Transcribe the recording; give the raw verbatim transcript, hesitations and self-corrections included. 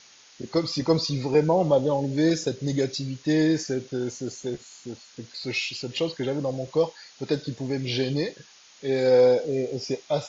C'est comme si, comme si vraiment on m'avait enlevé cette négativité, cette, euh, ce- ce- ce- ce- ce- cette chose que j'avais dans mon corps, peut-être qui pouvait me gêner. Et, euh, et- et c'est